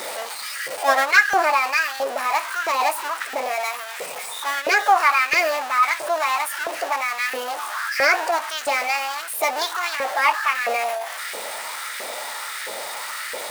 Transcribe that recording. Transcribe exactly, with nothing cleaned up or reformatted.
Corona को हराना है, भारत को वायरस मुक्त बनाना है। कोरोना को हराना है, भारत को वायरस मुक्त बनाना है। हाथ धोते जाना है, सभी को यह पाठ पढ़ाना है।